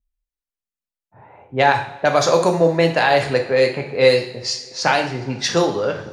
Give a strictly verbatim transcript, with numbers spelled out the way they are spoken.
Ja, dat was ook een moment eigenlijk, eh, kijk, eh, S Sainz is niet schuldig.